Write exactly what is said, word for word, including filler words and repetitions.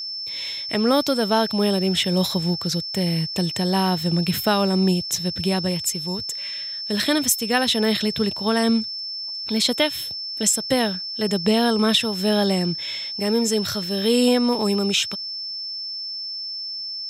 הם לא אותו דבר כמו ילדים שלא חוו כזאת טלטלה ומגפה עולמית ופגיעה ביציבות, ולכן הפסטיגל השנה החליטו לקרוא להם לשתף, לספר, לדבר על מה שעובר עליהם, גם אם זה עם חברים או עם המשפחה.